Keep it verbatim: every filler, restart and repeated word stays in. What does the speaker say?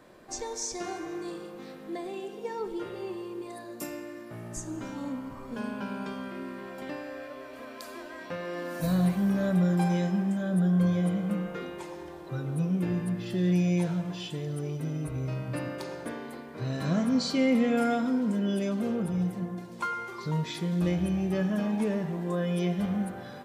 就像你没有一秒曾后悔。那夜那么黏那么黏，昏迷时也要谁离别，爱爱些月让人留恋，总是美得越蜿蜒。